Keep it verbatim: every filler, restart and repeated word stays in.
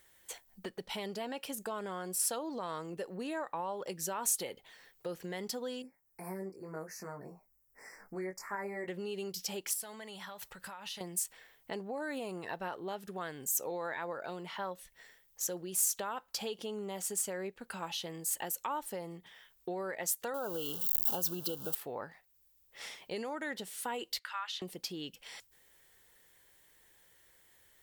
that the pandemic has gone on so long that we are all exhausted, both mentally and emotionally. We're tired of needing to take so many health precautions and worrying about loved ones or our own health, so we stop taking necessary precautions as often or as thoroughly as we did before. In order to fight caution fatigue,